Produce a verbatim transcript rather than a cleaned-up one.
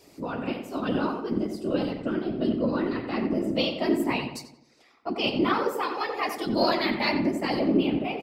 quadrant. So along with this two electron, it will go and attack this vacant site. Okay, now someone has to go and attack this aluminium, right?